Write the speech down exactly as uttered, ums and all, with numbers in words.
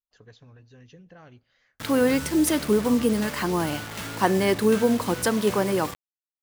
토요일 틈새 돌봄 기능을 강화해 관내 돌봄 거점 기관의 역